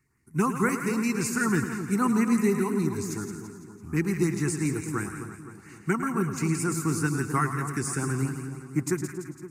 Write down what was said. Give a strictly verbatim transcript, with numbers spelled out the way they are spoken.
No, great, they need a sermon. You know, maybe they don't need a sermon. Maybe they just need a friend. Remember when Jesus was in the Garden of Gethsemane? He took